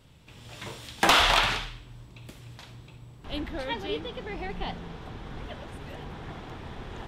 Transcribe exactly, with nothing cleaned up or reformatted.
Encouraging. What do you think of her haircut? I think it looks good.